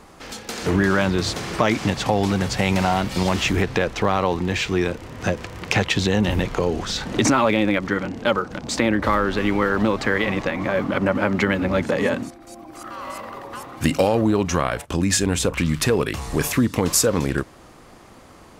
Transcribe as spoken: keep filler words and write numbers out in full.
The rear end is fighting, it's holding, it's hanging on. And once you hit that throttle, initially that, that catches in and it goes. It's not like anything I've driven, ever. Standard cars, anywhere, military, anything. I, I've never, I haven't driven anything like that yet. The all-wheel drive Police Interceptor utility with three point seven liter